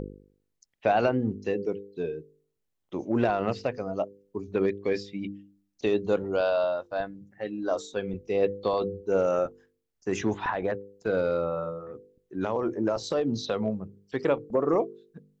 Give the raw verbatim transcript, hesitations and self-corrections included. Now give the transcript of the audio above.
فعلا تقدر ت- تقول على نفسك انا لا الكورس ده بقيت كويس فيه. تقدر آه، فاهم تحل اسايمنتات، تقعد آه، تشوف حاجات، آه، اللي هو الاسايمنتس عموما. فكرة بره